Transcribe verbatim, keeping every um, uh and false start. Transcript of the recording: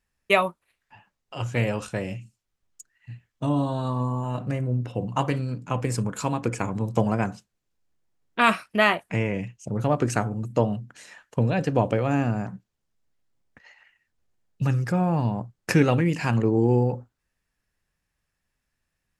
เดียวโอเคโอเคเออในมุมผมเอาเป็นเอาเป็นสมมติเข้ามาปรึกษาผมตรงๆแล้วกันอ่ะได้เออสมมติเข้ามาปรึกษาผมตรงๆผมก็อาจจะบอกไปว่ามันก็คือเราไม่มีทางรู้